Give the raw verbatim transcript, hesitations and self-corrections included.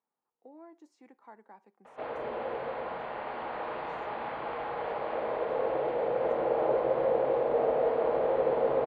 or just pseudocartographic mistakes.